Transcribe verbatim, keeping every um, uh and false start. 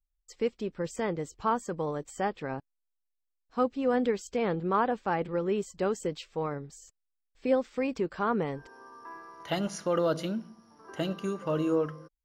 fifty percent is possible, et cetera. Hope you understand modified release dosage forms. Feel free to comment. Thanks for watching. Thank you for your